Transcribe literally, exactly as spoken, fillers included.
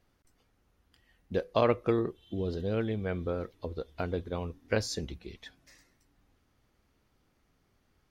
The Oracle was an early member of the Underground Press Syndicate.